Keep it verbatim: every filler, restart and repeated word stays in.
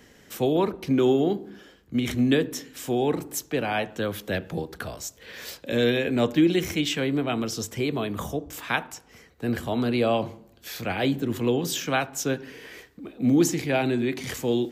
vorgenommen, mich nicht vorzubereiten auf diesen Podcast. Äh, natürlich ist ja immer, wenn man so ein Thema im Kopf hat, dann kann man ja frei drauf losschwätzen. Muss ich ja auch nicht wirklich voll